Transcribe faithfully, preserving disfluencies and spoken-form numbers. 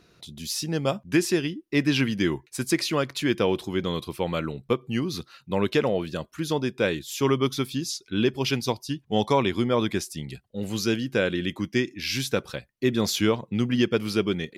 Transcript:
du cinéma, des séries et des jeux vidéo. Cette section actu est à retrouver dans notre format long Pop News, dans lequel on revient plus en détail sur le box-office, les prochaines sorties ou encore les rumeurs de casting. On vous invite à aller l'écouter juste après. Et bien sûr, n'oubliez pas de vous abonner